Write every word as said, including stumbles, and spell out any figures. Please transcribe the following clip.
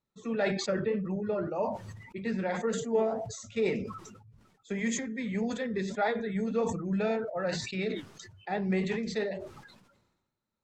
to like certain rule or law, it is refers to a scale. So you should be used and describe the use of ruler or a scale and measuring say